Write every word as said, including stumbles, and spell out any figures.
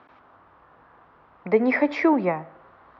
да не хочу я